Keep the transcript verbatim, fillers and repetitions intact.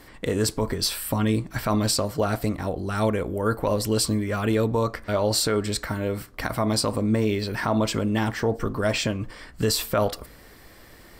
This book is funny. I found myself laughing out loud at work while I was listening to the audiobook. I also just kind of found myself amazed at how much of a natural progression this felt.